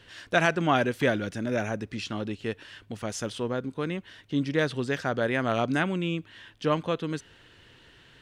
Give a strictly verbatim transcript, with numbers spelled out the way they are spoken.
در حد معرفی، البته نه در حد پیشنهادی که مفصل صحبت میکنیم، که اینجوری از حوزه خبری هم عقب نمونیم. جام کاتو